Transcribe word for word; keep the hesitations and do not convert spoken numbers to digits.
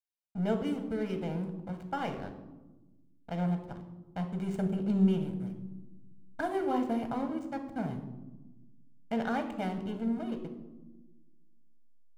Nobody's breathing or fire. I don't have time. I have to do something immediately. Otherwise, I always have time. And I can't even wait.